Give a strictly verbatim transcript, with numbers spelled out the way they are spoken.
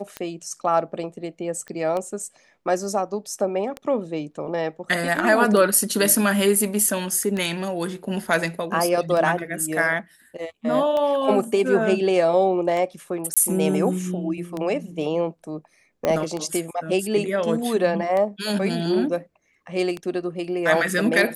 feitos, claro, para entreter as crianças, mas os adultos também aproveitam, né? Porque É, tem ah, eu muito. adoro. Se tivesse uma reexibição no cinema hoje, como fazem com alguns Ai, eu filmes de adoraria. Madagascar. É, como teve o Rei Nossa! Leão, né, que foi no cinema, eu fui, foi um Sim! evento, né, que a gente teve uma Nossa, seria releitura, ótimo. né? Foi lindo. Uhum. A releitura do Rei Ah, Leão, que mas eu não também quero